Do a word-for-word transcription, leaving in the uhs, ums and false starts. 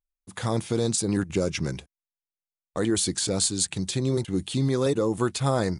Have confidence in your judgment. Are your successes continuing to accumulate over time?